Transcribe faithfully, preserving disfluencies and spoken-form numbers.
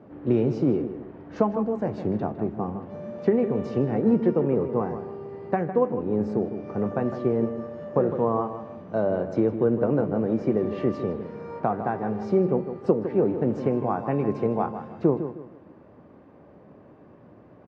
联系，双方都在寻找对方，其实那种情感一直都没有断，但是多种因素，可能搬迁，或者说呃结婚等等等等一系列的事情，导致大家呢心中总是有一份牵挂，但这个牵挂就